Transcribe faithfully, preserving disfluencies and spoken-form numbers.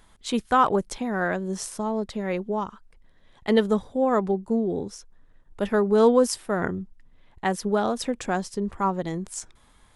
She thought with terror of the solitary walk, and of the horrible ghouls, but her will was firm, as well as her trust in Providence.